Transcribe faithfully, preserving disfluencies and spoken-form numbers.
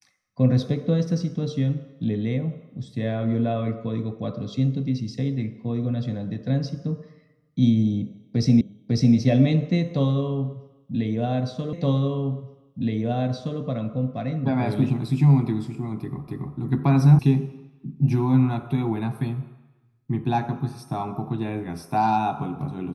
Con respecto a esta situación, le leo, usted ha violado el código cuatrocientos dieciséis del Código Nacional de Tránsito y pues, in, pues inicialmente todo le iba a dar solo, todo le iba a dar solo para un comparendo. Vea, escucha, escucha un momentico, escucha un momentico, momentico. Lo que pasa es que yo en un acto de buena fe, mi placa pues estaba un poco ya desgastada por el paso de los